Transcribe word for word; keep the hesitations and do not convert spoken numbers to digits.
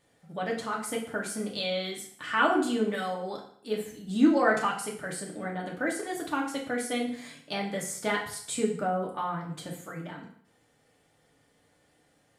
what a toxic person is. How do you know if you are a toxic person or another person is a toxic person, and the steps to go on to freedom.